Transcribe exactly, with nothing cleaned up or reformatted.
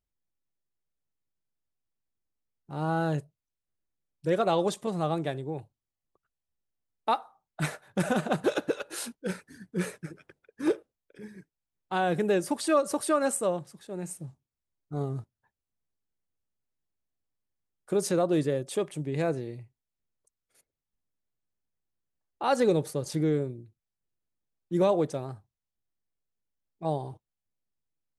아, 내가 나가고 싶어서 나간 게 아니고, 아, 아, 근데 속 시원, 속 시원했어. 속 시원했어. 어, 그렇지. 나도 이제 취업 준비해야지. 아직은 없어. 지금 이거 하고 있잖아. 어,